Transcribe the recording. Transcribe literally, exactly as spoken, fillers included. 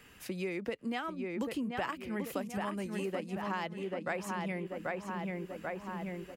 for you. But now you, looking now back you, and reflecting on the year that you've had racing here in racing here in racing here in